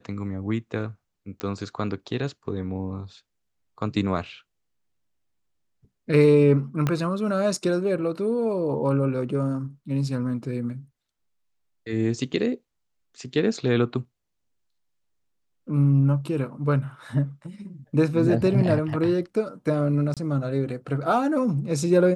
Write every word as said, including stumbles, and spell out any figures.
tengo mi agüita. Entonces, cuando quieras podemos continuar. Eh, empecemos una vez. ¿Quieres leerlo tú o, o lo leo yo inicialmente? Dime. Eh, si quiere, si quieres, léelo tú. Mm, No quiero. Bueno, después de terminar un proyecto, te dan una semana libre. Pre- Ah, no, ese ya lo